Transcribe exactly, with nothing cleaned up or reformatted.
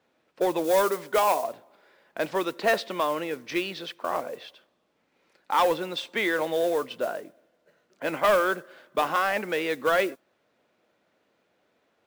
for the Word of God, and for the testimony of Jesus Christ. I was in the Spirit on the Lord's day, and heard behind me a great